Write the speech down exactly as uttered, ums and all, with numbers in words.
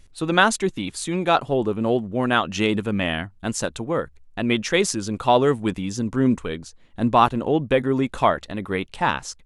So the master thief soon got hold of an old worn-out jade of a mare and set to work, and made traces and collar of withies and broom twigs, and bought an old beggarly cart and a great cask.